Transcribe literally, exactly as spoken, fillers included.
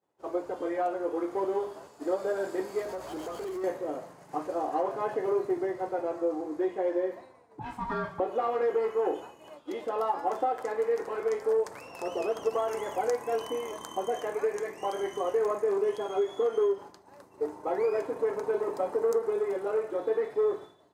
ಸಮಸ್ಯೆ ಪರಿಹಾರ ಹುಡುಕೋದು, ಇದೊಂದೇ ನಿಮಗೆ ಮತ್ತು ಮಕ್ಕಳಿಗೆ ಅವಕಾಶಗಳು ಸಿಗ್ಬೇಕಂತ ನನ್ನ ಉದ್ದೇಶ ಇದೆ. ಬದಲಾವಣೆ ಬೇಕು. ಈ ಸಲ ಹೊಸ ಕ್ಯಾಂಡಿಡೇಟ್ ಬರಬೇಕು ಮತ್ತು ಅನಂತ್ ಕುಮಾರ್ಗೆ ಮನೆ ಕಳಿಸಿ ಹೊಸ ಕ್ಯಾಂಡಿಡೇಟ್ ಎಲೆಕ್ಟ್ ಮಾಡಬೇಕು. ಅದೇ ಒಂದೇ ಉದ್ದೇಶ ನಾವು ಇಟ್ಕೊಂಡು ಬೆಂಗಳೂರು ರಕ್ಷಿತ ಕ್ಷೇತ್ರದಲ್ಲಿ ಪ್ರತಿನೂರು ಮೇಲೆ ಎಲ್ಲರೂ ಜೊತೆಗೆ